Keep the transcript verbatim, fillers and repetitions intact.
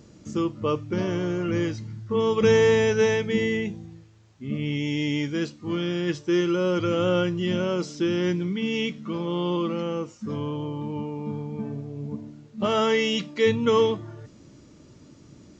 Su papel es pobre de mí, y después telarañas en mi corazón. Ay, que no